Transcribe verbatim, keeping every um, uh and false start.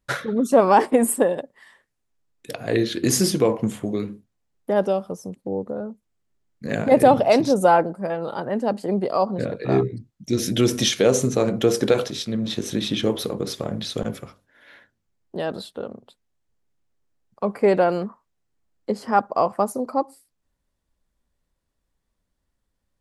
Komischerweise. Der Eisch. Ist es überhaupt ein Vogel? Ja, doch, ist ein Vogel. Ich Ja, hätte auch eben. Ente Siehst sagen können. An Ente habe ich irgendwie auch nicht Ja, gedacht. eben. Du hast, du hast die schwersten Sachen. Du hast gedacht, ich nehme dich jetzt richtig hops, aber es war eigentlich so einfach. Ja, das stimmt. Okay, dann. Ich habe auch was im Kopf.